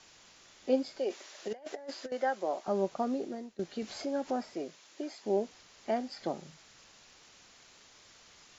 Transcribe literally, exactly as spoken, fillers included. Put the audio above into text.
Instead, let us redouble our commitment to keep Singapore safe, peaceful, and strong.